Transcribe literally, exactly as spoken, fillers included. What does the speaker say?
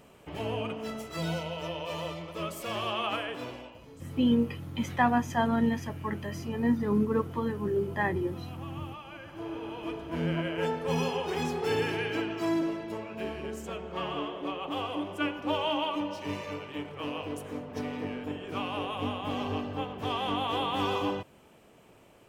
Think está basado en las aportaciones de un grupo de voluntarios.